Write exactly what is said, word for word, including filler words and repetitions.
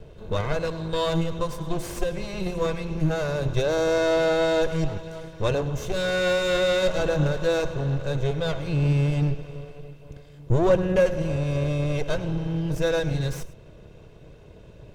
وعلى الله قصد السبيل ومنها جائر ولو شاء لهداكم أجمعين هو الذي أنزل من السماء